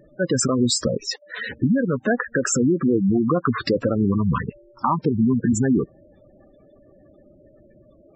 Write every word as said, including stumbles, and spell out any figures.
Кстати, сразу вставить. Примерно так, как советовал Булгаков в театральном романе. Автор в нем признает.